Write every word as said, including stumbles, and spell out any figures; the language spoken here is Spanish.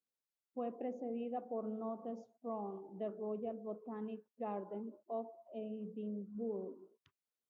Fue precedida por Notes from the Royal Botanic Garden of Edinburgh.